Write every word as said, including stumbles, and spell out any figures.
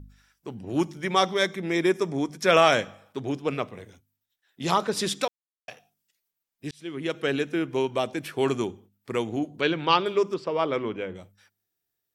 तो भूत दिमाग में है कि मेरे तो भूत चढ़ा है तो भूत बनना पड़ेगा, यहाँ का सिस्टम है। इसलिए भैया पहले तो बातें छोड़ दो, प्रभु पहले मान लो तो सवाल हल हो जाएगा।